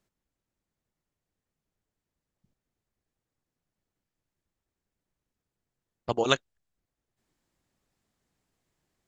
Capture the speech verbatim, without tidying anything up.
طب اقول لك